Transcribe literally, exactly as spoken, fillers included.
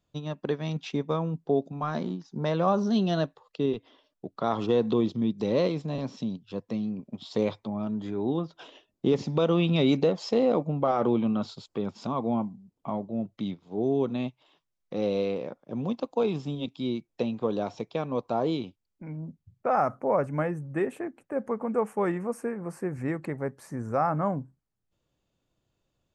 linha preventiva um pouco mais melhorzinha, né? Porque o carro já é dois mil e dez, né? Assim, já tem um certo ano de uso. E esse barulhinho aí deve ser algum barulho na suspensão, alguma, algum pivô, né? É, é muita coisinha que tem que olhar. Você quer anotar aí? Hum, Tá, pode, mas deixa que depois, quando eu for aí, você, você vê o que vai precisar, não?